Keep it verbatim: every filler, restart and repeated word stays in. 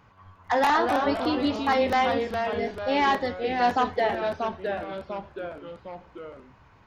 Allow the wiki reach higher values, here are the figures of them.